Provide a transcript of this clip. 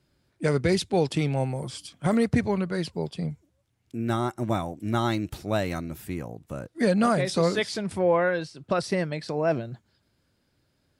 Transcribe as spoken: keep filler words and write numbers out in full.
You have a baseball team almost. How many people on the baseball team? Nine. Well, nine play on the field, but yeah, nine. Okay, so, so six and four is plus him makes eleven.